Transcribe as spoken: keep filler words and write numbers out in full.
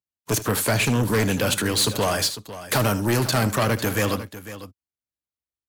with professional-grade industrial supplies. Count on real-time product availability.